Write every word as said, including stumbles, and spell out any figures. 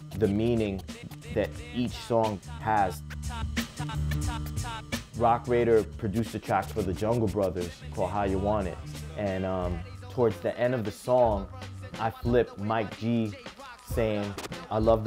the meaning that each song has. Rock Raider produced a track for the Jungle Brothers called How You Want It. And um, towards the end of the song, I flipped Mike G saying, I love the